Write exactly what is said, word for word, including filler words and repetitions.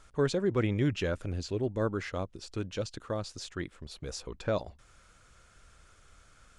Of course, everybody knew Jeff and his little barber shop that stood just across the street from Smith's Hotel.